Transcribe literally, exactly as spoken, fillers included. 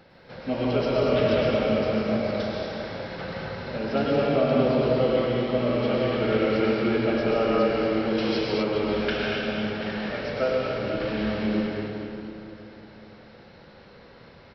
Nowoczesna zanim Pan Piotrowi Konowiczowi, który reprezentuje Kancelarię Sprawiedliwości Społecznej, ekspert,